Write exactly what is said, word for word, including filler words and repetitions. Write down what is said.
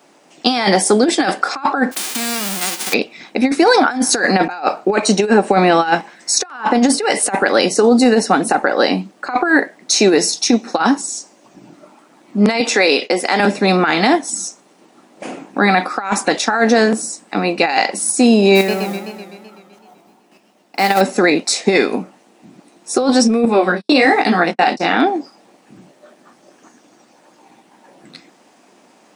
and a solution of copper. If you're feeling uncertain about what to do with a formula, stop and just do it separately. So we'll do this one separately. Copper two is two plus. Nitrate is N O three minus. We're going to cross the charges and we get C U N O three two. So we'll just move over here and write that down.